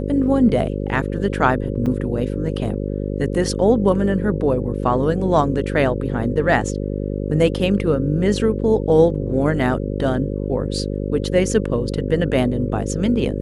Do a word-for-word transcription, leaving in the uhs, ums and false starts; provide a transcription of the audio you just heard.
happened one day, after the tribe had moved away from the camp, that this old woman and her boy were following along the trail behind the rest, when they came to a miserable, old, worn-out, dun horse, which they supposed had been abandoned by some Indians.